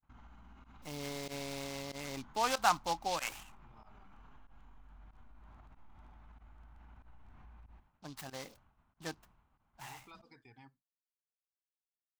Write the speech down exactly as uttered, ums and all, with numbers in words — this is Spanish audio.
Eh, el pollo tampoco es. Cónchale, yo... Es un plato que tiene